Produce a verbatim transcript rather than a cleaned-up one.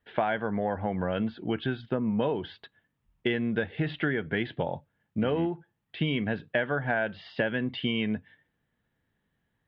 five or more home runs, which is the most in the history of baseball. No mm-hmm. team has ever had seventeen